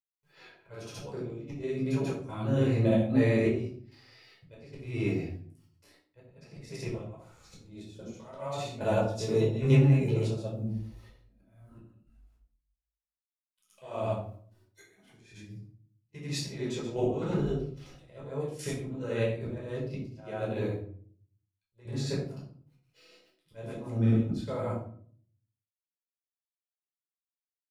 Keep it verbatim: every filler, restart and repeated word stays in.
Jeg tror jo lige, vi to fangede hinanden øh, i, hvad det kan vi, hvad det kan se mig, vi synes godt, at der er til en himmelhæng eller sådan. Og det vi stiller til rådighed, er jo at finde ud af, hvad er det, hjerte længsel, hvad er det for nogle mennesker,